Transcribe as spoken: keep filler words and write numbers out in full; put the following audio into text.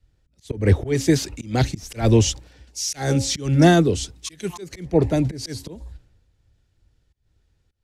sobre jueces y magistrados sancionados. Cheque usted qué importante es esto.